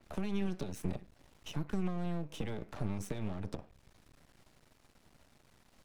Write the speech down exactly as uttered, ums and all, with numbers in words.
これによるとですね、ひゃくまんえんを切る可能性もあると。